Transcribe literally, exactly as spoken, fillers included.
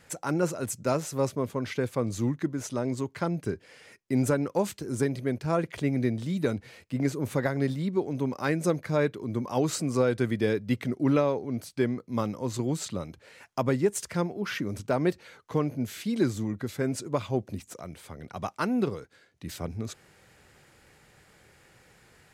Anders als das, was man von Stefan Sulke bislang so kannte. In seinen oft sentimental klingenden Liedern ging es um vergangene Liebe und um Einsamkeit und um Außenseiter wie der dicken Ulla und dem Mann aus Russland. Aber jetzt kam Uschi und damit konnten viele Sulke-Fans überhaupt nichts anfangen. Aber andere, die fanden es